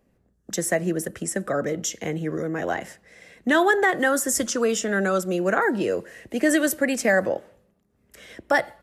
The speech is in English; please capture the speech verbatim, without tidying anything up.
just said he was a piece of garbage and he ruined my life. No one that knows the situation or knows me would argue because it was pretty terrible. But